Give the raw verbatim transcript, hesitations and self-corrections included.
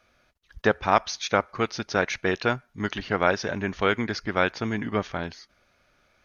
Der Papst starb kurze Zeit später, möglicherweise an den Folgen des gewaltsamen Überfalls.